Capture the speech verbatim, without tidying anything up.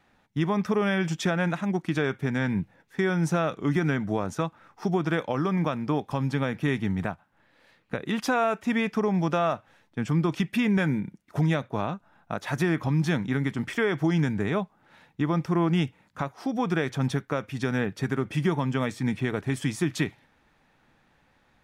이번 토론회를 주최하는 한국기자협회는 회원사 의견을 모아서 후보들의 언론관도 검증할 계획입니다. 그러니까 일 차 티비 토론보다 좀 더 깊이 있는 공약과 자질 검증 이런 게 좀 필요해 보이는데요. 이번 토론이 각 후보들의 정책과 비전을 제대로 비교 검증할 수 있는 기회가 될 수 있을지